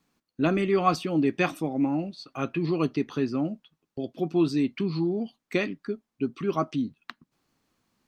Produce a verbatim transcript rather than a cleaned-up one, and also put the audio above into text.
L'amélioration des performances a toujours été présente pour proposer toujours quelque de plus rapide.